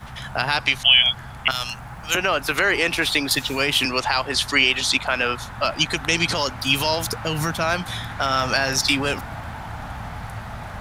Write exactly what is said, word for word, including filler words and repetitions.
uh, happy for you. Um, but no, it's a very interesting situation with how his free agency kind of, uh, you could maybe call it devolved over time, um, as he went